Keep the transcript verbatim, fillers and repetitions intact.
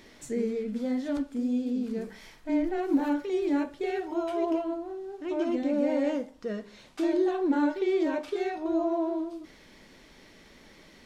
C'est bien gentil, et la Marie à Pierrot, regaguette, et la Marie à Pierrot.